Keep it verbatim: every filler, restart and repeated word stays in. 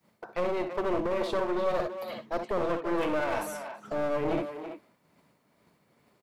painted, put a little mesh over that. That's going to look really nice. Uh,